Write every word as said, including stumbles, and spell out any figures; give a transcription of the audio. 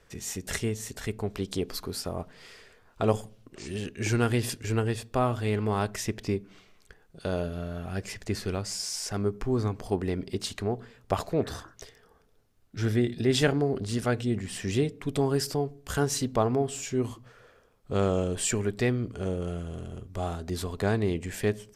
C'est c'est très, c'est très compliqué parce que ça. Alors, je, je n'arrive, je n'arrive pas réellement à accepter, euh, à accepter cela. Ça me pose un problème éthiquement. Par contre, je vais légèrement divaguer du sujet tout en restant principalement sur, euh, sur le thème euh, bah, des organes et du fait